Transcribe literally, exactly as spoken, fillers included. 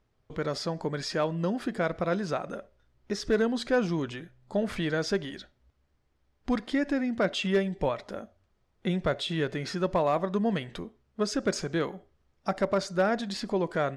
A operação comercial não ficar paralisada. Esperamos que ajude. Confira a seguir. Por que ter empatia importa? Empatia tem sido a palavra do momento. Você percebeu? A capacidade de se colocar